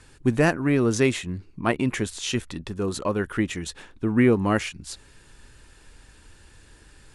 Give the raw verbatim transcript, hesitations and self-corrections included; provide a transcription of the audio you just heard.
With that realization, my interest shifted to those other creatures, the real Martians.